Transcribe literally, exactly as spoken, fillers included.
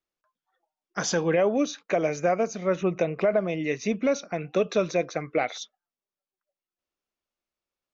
Assegureu-vos que les dades resulten clarament llegibles en tots els exemplars.